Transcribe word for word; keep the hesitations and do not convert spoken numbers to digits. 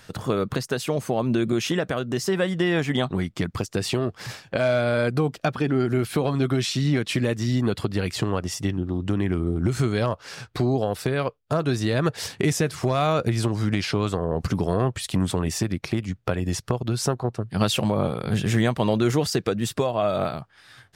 Votre prestation au Forum de Gauchy, la période d'essai est validée, Julien. Oui, quelle prestation. Euh, donc, après le, le Forum de Gauchy, tu l'as dit, notre direction a décidé de nous donner le, le feu vert pour en faire un deuxième. Et cette fois, ils ont vu les choses en plus grand, puisqu'ils nous ont laissé les clés du Palais des Sports de Saint-Quentin. Rassure-moi, Julien, pendant deux jours, c'est pas du sport à...